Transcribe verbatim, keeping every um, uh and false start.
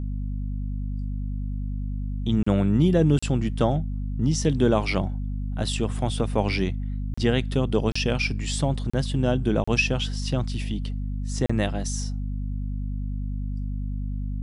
Ils n'ont ni la notion du temps, ni celle de l'argent, assure François Forger, directeur de recherche du Centre national de la recherche scientifique, C N R S.